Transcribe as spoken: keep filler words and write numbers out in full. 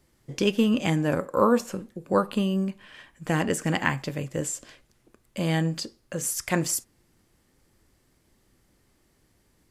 digging and the earth working that is going to activate this, and a kind of